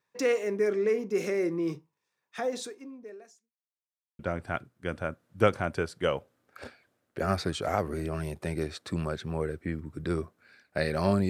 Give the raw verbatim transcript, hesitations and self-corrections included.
te e nder leydi heeni hayso inde las duck contest go. Be honest with you, I really don't even think it's too much more that people could do. Like, the only